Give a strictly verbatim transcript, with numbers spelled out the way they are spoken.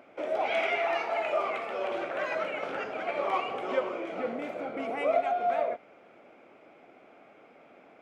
Your, your mitts will be hanging out the back.